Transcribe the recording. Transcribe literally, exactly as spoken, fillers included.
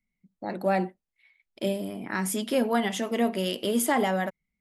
Tal cual. Eh, así que bueno, yo creo que esa, la verdad.